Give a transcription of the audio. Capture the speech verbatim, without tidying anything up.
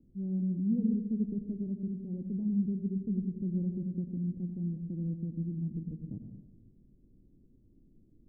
Nie do dwudziestego pierwszego roku życia, ale co najmniej do dwudziestego szóstego roku życia komunikacja nie jest wskazana jako inna typ rozpłaty.